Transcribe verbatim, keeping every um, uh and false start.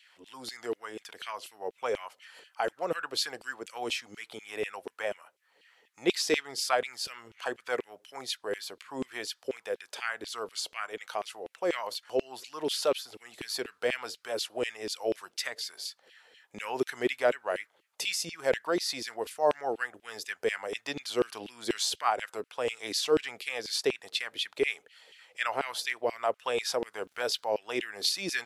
losing their way into the college football playoff. I one hundred percent agree with O S U making it in over Bama. Nick Saban citing some hypothetical point spreads to prove his point that the Tide deserve a spot in the college football playoffs holds little substance when you consider Bama's best win is over Texas. No, the committee got it right. T C U had a great season with far more ranked wins than Bama. It didn't deserve to lose their spot after playing a surging Kansas State in the championship game. And Ohio State, while not playing some of their best ball later in the season,